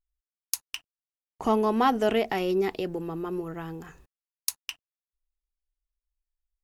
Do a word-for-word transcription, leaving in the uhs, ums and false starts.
Kong'o madhore ahinya e boma ma Murang'a